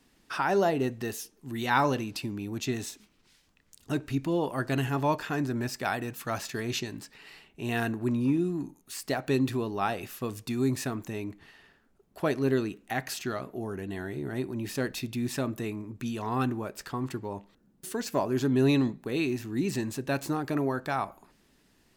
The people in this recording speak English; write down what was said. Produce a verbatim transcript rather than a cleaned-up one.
highlighted this reality to me, which is, look, people are going to have all kinds of misguided frustrations. And when you step into a life of doing something quite literally extraordinary, right? When you start to do something beyond what's comfortable, first of all, there's a million ways, reasons that that's not going to work out.